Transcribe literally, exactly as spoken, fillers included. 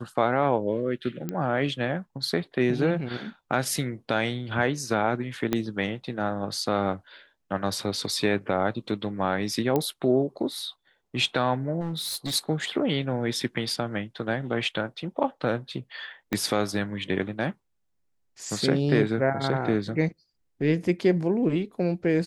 do faraó e tudo mais, né? Com certeza, Uhum. assim, tá enraizado, infelizmente, na nossa, na nossa sociedade e tudo mais, e aos poucos estamos desconstruindo esse pensamento, né? Bastante importante desfazemos dele, né? Com Sim, certeza, com pra... certeza. porque a gente tem que evoluir como